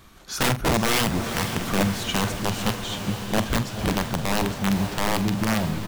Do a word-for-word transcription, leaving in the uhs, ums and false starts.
Something brilliant of the prince's chest was such intensity that the ball was momentarily blown.